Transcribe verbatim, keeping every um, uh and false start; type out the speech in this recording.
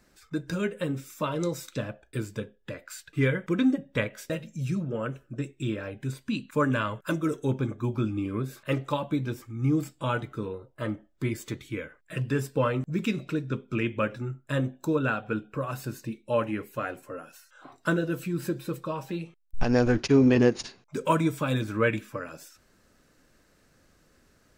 The third and final step is the text. Here, put in the text that you want the A I to speak. For now, I'm going to open Google News and copy this news article and paste it here. At this point, we can click the play button and Colab will process the audio file for us. Another few sips of coffee. Another two minutes. The audio file is ready for us.